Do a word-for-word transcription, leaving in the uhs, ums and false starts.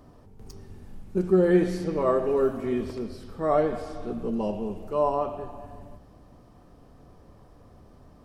The grace of our Lord Jesus Christ and the love of God